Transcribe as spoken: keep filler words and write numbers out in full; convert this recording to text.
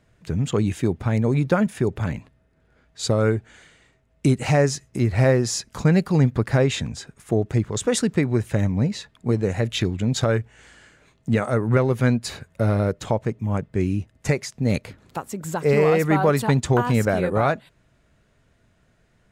symptoms, or you feel pain, or you don't feel pain. So it has it has clinical implications for people, especially people with families where they have children. So, you know, a relevant uh, topic might be text neck. That's exactly what I was about to ask you about. Everybody's been talking about it, right?